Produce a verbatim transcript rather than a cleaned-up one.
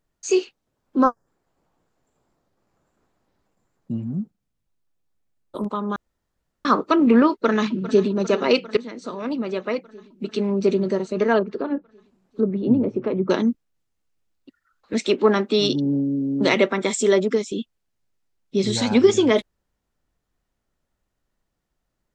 sih mau hmm. umpama aku kan dulu pernah jadi Majapahit, terus soalnya nih Majapahit bikin jadi negara federal gitu kan lebih ini nggak sih Kak jugaan? Meskipun nanti nggak hmm. ada Pancasila juga sih, ya susah ya, juga ya. sih nggak